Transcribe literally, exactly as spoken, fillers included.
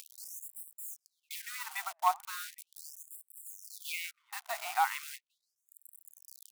lebih berkuasa. Serta A R M.